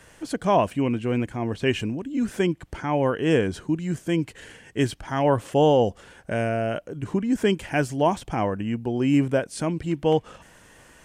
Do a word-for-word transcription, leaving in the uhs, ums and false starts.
Give us a call if you want to join the conversation. What do you think power is? Who do you think is powerful? Uh, who do you think has lost power? Do you believe that some people